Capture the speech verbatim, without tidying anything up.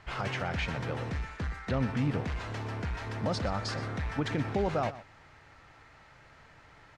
high traction ability. Dung beetle. Musk oxen, which can pull about